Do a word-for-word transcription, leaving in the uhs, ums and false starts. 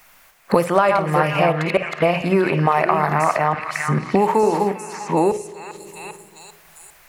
With light in my head, you in my arms. Woohoo!